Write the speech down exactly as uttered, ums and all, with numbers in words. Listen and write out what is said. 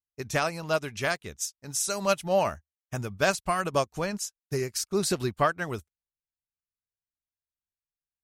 Italian leather jackets, and so much more. And the best part about Quince, they exclusively partner with